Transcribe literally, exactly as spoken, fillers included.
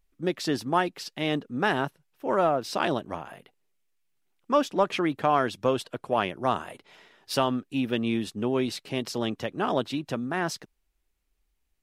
mixes mics and math for a silent ride. Most luxury cars boast a quiet ride. Some even use noise-canceling technology to mask